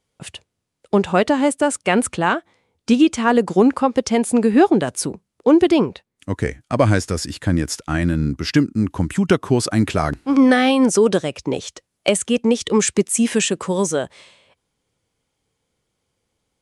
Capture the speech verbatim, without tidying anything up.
Und heute heißt das ganz klar, digitale Grundkompetenzen gehören dazu. Unbedingt. Okay, aber heißt das, ich kann jetzt einen bestimmten Computerkurs einklagen? Nein, so direkt nicht. Es geht nicht um spezifische Kurse.